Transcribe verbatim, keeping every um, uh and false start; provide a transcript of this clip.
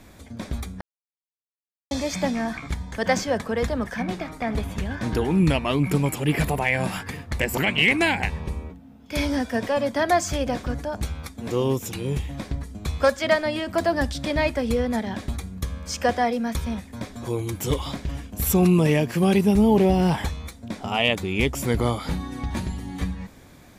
でしたが、私はこれでも神だったんですよ。どんなマウントの取り方だよ。ってそが逃げんな。手がかかる魂だこと。どうする？こちらの言うことが聞けないというなら仕方ありません。ほんとそんな役割だな俺は。早く イーエックス でか。